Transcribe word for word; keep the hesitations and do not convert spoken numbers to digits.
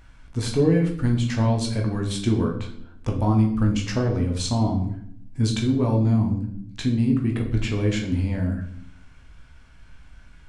The story of Prince Charles Edward Stuart, the Bonnie Prince Charlie of song, is too well known to need recapitulation here.